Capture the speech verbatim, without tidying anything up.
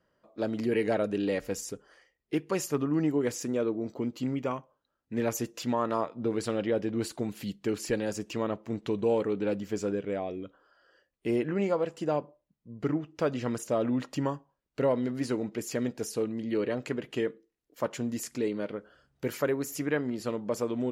la migliore gara dell'Efes e poi è stato l'unico che ha segnato con continuità nella settimana dove sono arrivate due sconfitte, ossia nella settimana appunto d'oro della difesa del Real. E l'unica partita brutta, diciamo, è stata l'ultima, però a mio avviso complessivamente è stato il migliore, anche perché, faccio un disclaimer, per fare questi premi mi sono basato mo-